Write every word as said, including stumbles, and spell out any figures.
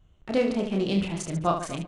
I don't take any interest in boxing.